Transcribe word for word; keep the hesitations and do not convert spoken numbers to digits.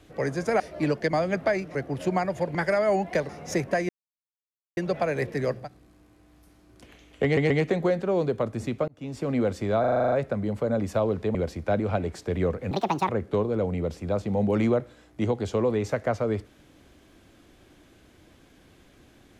Por ese salario y lo quemado en el país, recursos humanos, más grave aún, que se está yendo para el exterior. En, en este encuentro, donde participan quince universidades, también fue analizado el tema universitarios al exterior. El rector de la Universidad Simón Bolívar dijo que solo de esa casa de